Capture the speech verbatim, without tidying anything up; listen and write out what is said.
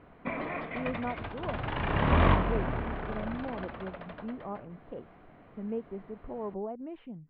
He is not sure. Wait, but I'm more that gives B R and K to make this deplorable admission.